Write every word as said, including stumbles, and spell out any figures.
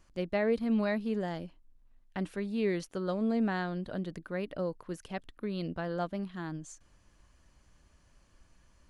They buried him where he lay, and for years the lonely mound under the great oak was kept green by loving hands.